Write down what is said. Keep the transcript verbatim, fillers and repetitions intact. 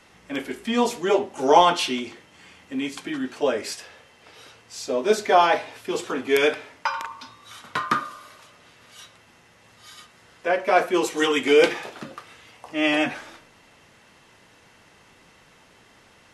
And if it feels real graunchy, it needs to be replaced. So this guy feels pretty good. That guy feels really good. And